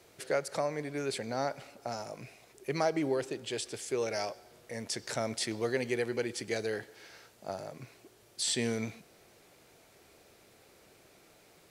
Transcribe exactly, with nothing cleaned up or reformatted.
if God's calling me to do this or not, um, it might be worth it just to fill it out and to come to, we're going to get everybody together um, soon